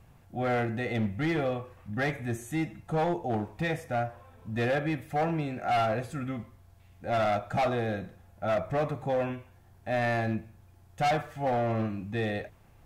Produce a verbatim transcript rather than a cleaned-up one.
where the embryo breaks the seed coat or testa, thereby forming a structure uh, called uh, protocorm, and type from the